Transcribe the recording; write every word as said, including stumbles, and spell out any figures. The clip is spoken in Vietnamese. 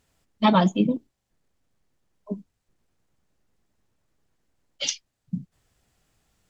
Đã bảo gì đấy.